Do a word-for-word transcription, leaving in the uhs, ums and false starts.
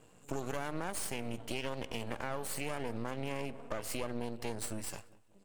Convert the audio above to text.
programas se emitieron en Austria, Alemania y parcialmente en Suiza.